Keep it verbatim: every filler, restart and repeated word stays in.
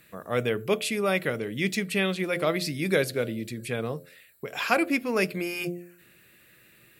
Or are there books you like? Are there YouTube channels you like? Obviously, you guys got a YouTube channel. How do people like me